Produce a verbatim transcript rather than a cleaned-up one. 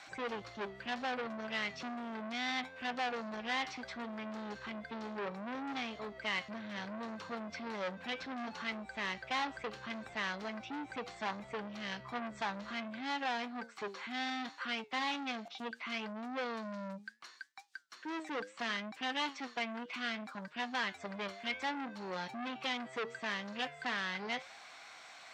สิริกิติ์พระบรมราชินีนาถพระบรมราชชนนีพันปีหลวงเนื่องในโอกาสมหามงคลเฉลิมพระชนมพรรษาเก้าสิบพรรษาวันที่สิบสองสิงหาคมสองพันห้าร้อยหกสิบห้าภายใต้แนวคิดไทยนิยมเพื่อสืบสานพระราชปณิธานของพระบาทสมเด็จพระเจ้าอยู่หัวในการสืบสานรักษาและ